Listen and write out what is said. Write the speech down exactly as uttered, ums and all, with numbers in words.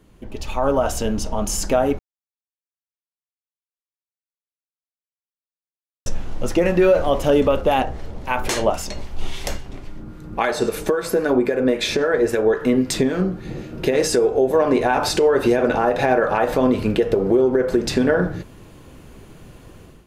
guitar lessons on Skype. Let's get into it. I'll tell you about that after the lesson. All right, so the first thing that we got to make sure is that we're in tune. Okay, so over on the App Store, if you have an iPad or iPhone, you can get the Will Ripley Tuner.